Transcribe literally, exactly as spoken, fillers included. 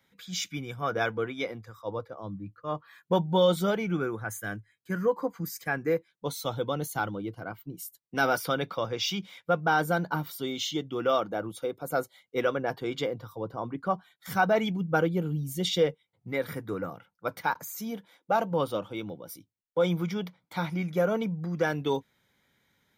پیشبینی‌ها درباره انتخابات آمریکا با بازاری روبرو هستند که رک و پوسکنده با صاحبان سرمایه طرف نیست. نوسان کاهشی و بعضاً افزایشی دلار در روزهای پس از اعلام نتایج انتخابات آمریکا خبری بود برای ریزش نرخ دلار و تأثیر بر بازارهای موازی. با این وجود تحلیلگرانی بودند و